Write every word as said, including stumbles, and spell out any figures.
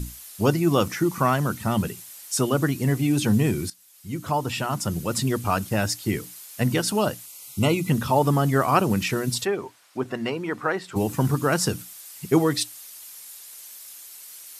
Whether you love true crime or comedy, celebrity interviews or news, you call the shots on what's in your podcast queue. And guess what? Now you can call them on your auto insurance too with the Name Your Price tool from Progressive. It works